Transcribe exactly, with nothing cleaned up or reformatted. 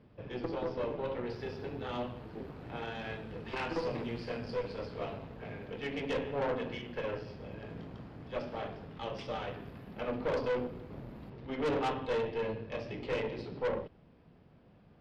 This is also water resistant now and has some new sensors as well. Uh, but you can get more of the details uh, just right outside. And of course, the, we will update the S D K to support